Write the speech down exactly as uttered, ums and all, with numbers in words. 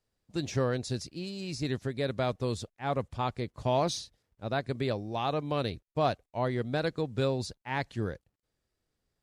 insurance, it's easy to forget about those out-of-pocket costs. Now, that could be a lot of money, but are your medical bills accurate?